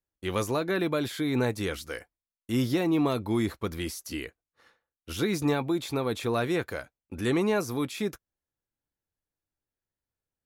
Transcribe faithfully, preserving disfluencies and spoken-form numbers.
и возлагали большие надежды, и я не могу их подвести. Жизнь обычного человека для меня звучит